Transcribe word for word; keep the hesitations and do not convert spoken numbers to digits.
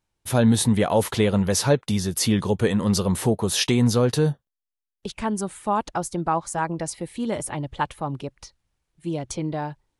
Fall müssen wir aufklären, weshalb diese Zielgruppe in unserem Fokus stehen sollte? Ich kann sofort aus dem Bauch sagen, dass für viele es eine Plattform gibt, via Tinder,